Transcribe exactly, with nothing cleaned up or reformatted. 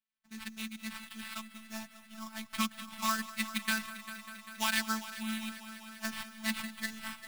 I took to heart, it's because whatever